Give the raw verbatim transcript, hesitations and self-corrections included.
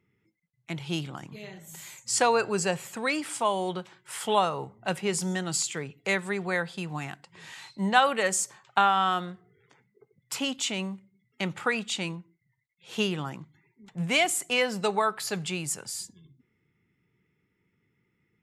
and healing. Yes. So it was a threefold flow of his ministry everywhere he went. Notice um, teaching and preaching, healing. This is the works of Jesus.